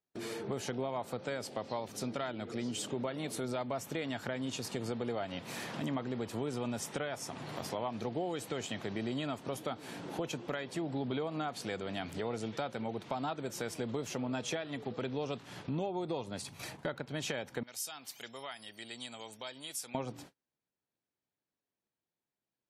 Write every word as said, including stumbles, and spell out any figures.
Бывший глава эф тэ эс попал в центральную клиническую больницу из-за обострения хронических заболеваний. Они могли быть вызваны стрессом. По словам другого источника, Беленинов просто хочет пройти углубленное обследование. Его результаты могут понадобиться, если бывшему начальнику предложат новую должность. Как отмечает «Коммерсант», пребывание Беленинова в больнице может